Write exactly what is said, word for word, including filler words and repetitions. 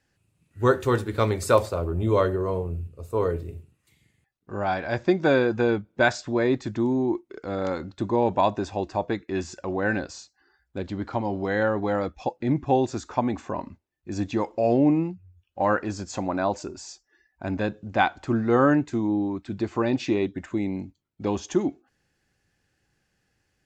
work towards becoming self-sovereign. You are your own authority. Right. I think the the best way to do uh, to go about this whole topic is awareness. That you become aware where an impulse is coming from. Is it your own or is it someone else's? And that that to learn to to differentiate between those two.